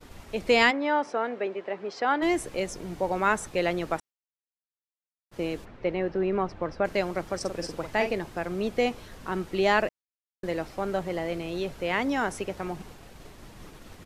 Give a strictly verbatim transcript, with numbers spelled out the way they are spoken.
Este año son veintitrés millones, es un poco más que el año pasado. Tuvimos, por suerte, un refuerzo presupuestal que nos permite ampliar de los fondos de la D N I este año, así que estamos